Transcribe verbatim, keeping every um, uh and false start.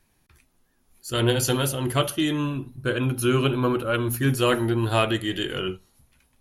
Seine S M S an Katrin beendet Sören immer mit einem vielsagenden H D G D L.